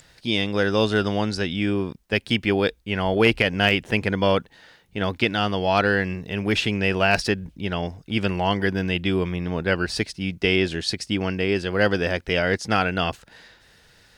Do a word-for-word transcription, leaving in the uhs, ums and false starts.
ski angler, those are the ones that you that keep you you know awake at night, thinking about you know getting on the water and, and wishing they lasted you know even longer than they do. I mean, whatever sixty days or sixty-one days or whatever the heck they are, it's not enough.